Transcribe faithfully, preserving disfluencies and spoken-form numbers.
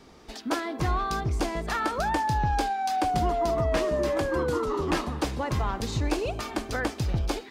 My dog says, "Ah, woo!" Why, Bob the tree? Birthday.